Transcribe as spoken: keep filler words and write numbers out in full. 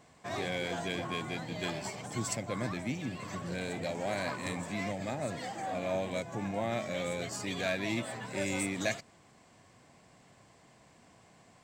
de, de, de, de, de, de tout simplement de vivre, de, d'avoir une vie normale. Alors, pour moi, euh, c'est d'aller et l'accepter.